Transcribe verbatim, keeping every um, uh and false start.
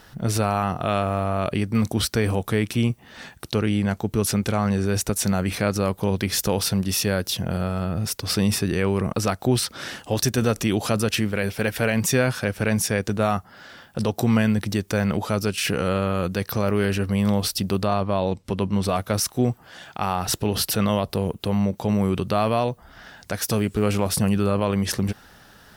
za uh, jeden kus tej hokejky, ktorý nakúpil centrálne zet es. Tá cena vychádza okolo tých stoosemdesiat až stosedemdesiat eur za kus. Hoci teda tí uchádzači v referenciách, referencia je teda dokument, kde ten uchádzač deklaruje, že v minulosti dodával podobnú zákazku a spolu s cenou a to, tomu, komu ju dodával, tak z toho vyplýva, že vlastne oni dodávali, myslím, že